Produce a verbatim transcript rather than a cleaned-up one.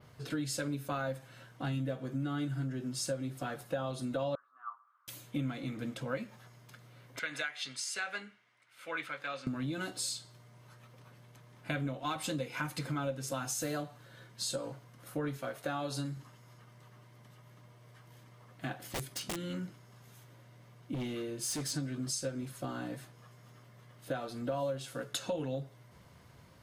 three seventy-five, I end up with nine hundred seventy-five thousand dollars now in my inventory. Transaction seven, forty-five thousand more units. Have no option, they have to come out of this last sale. So forty-five thousand at fifteen is six hundred seventy-five thousand dollars for a total